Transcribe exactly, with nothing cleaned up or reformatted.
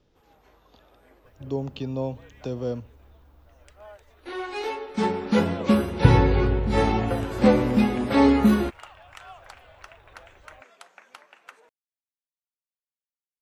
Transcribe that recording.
Дом кіно ТВ.